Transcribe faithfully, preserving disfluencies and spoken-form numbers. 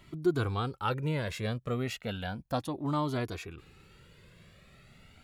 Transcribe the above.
बौध्द धर्मान आग्नेय आशियांत प्रवेश केल्ल्यान ताचो उणाव जायत आशिल्लो.